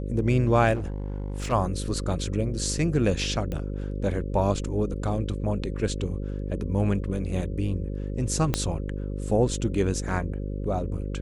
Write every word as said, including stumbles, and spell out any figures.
In the meanwhile, Franz was considering the singular shudder that had passed over the Count of Monte Cristo at the moment when he had been, in some sort, forced to give his hand to Albert.